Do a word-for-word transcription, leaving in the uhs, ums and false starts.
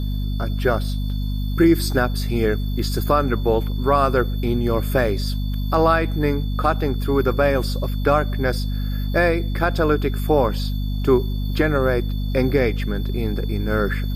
adjust. Brief snaps here is the thunderbolt rather in your face, a lightning cutting through the veils of darkness, a catalytic force to generate engagement in the inertia.